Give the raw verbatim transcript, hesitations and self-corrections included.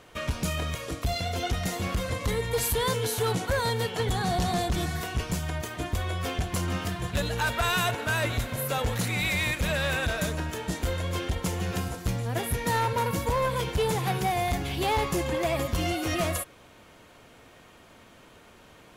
الشمس شبان بلادك للأبد ما ينسوا خيرك. راسنا مرفوع كل علام حياة بلادي.